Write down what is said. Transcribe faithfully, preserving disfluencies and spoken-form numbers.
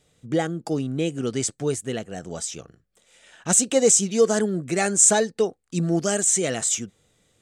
blanco y negro después de la graduación. Así que decidió dar un gran salto y mudarse a la ciudad.